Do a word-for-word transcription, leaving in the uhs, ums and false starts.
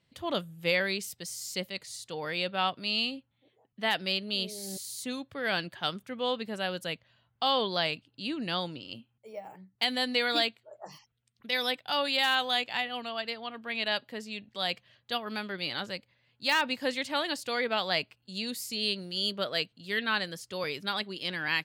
told a very specific story about me that made me mm. super uncomfortable because I was like, oh, like, you know me. Yeah. And then they were like, they were like, oh, yeah, like, I don't know. I didn't want to bring it up because you, like, don't remember me. And I was like, yeah, because you're telling a story about, like, you seeing me, but, like, you're not in the story. It's not like we interact.